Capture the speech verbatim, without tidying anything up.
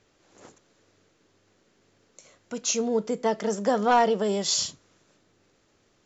почему ты так разговариваешь